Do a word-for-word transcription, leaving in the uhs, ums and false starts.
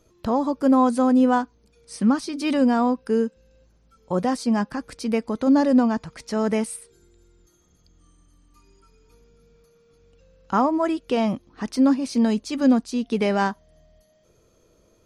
東北のお雑煮はすまし汁が多く、お出汁が各地で異なるのが特徴です。青森県八戸市の一部の地域では、